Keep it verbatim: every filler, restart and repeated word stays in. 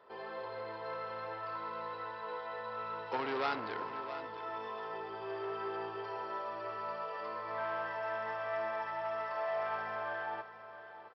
Aurillander.